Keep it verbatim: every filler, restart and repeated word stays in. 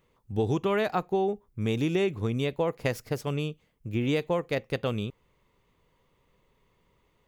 বহুতৰে আকৌ মেলিলেই ঘৈণীয়েকৰ খেচখেচনি গিৰিয়েকৰ কেটকেটনি